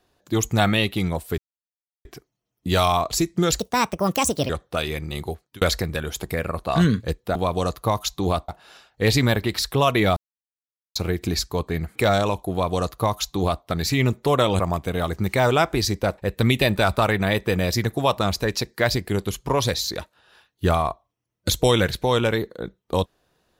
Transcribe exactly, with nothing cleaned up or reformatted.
just nämä making-offit ja sitten myöskin tämä, että kun on käsikirjoittajien niin kuin työskentelystä kerrotaan, mm. että kuva vuodelta kaksituhatta, esimerkiksi Gladiator Ridley Scottin elokuva vuodelta kaksituhatta, niin siinä on todella materiaalit. Ne käy läpi sitä, että miten tämä tarina etenee. Siinä kuvataan sitä itse käsikirjoitusprosessia. Ja spoileri, spoileri,